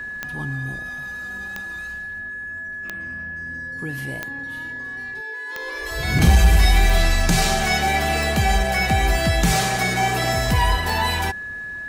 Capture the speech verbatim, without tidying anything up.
One more. Revenge.